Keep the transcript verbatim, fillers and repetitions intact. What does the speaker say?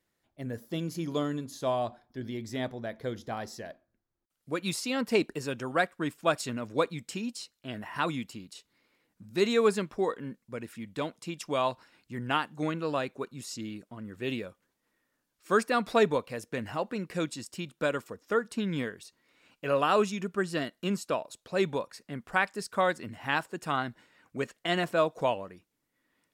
and the things he learned and saw through the example that Coach Dye set. What you see on tape is a direct reflection of what you teach and how you teach. Video is important, but if you don't teach well, you're not going to like what you see on your video. First Down Playbook has been helping coaches teach better for thirteen years. It allows you to present installs, playbooks, and practice cards in half the time with N F L quality.